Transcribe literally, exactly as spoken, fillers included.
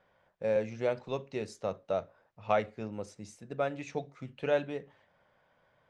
Eee, Jürgen Klopp diye statta haykırılmasını istedi. Bence çok kültürel bir